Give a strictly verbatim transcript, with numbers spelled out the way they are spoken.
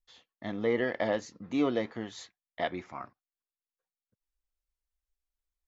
and later as Deo Lakers Abbey Farm.